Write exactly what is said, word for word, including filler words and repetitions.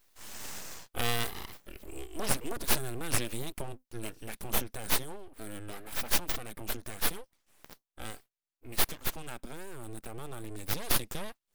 Euh, moi, moi, personnellement, j'ai rien contre la, la consultation, euh, la, la façon de faire la consultation. Euh, mais ce, que, ce qu'on apprend, notamment dans les médias, c'est que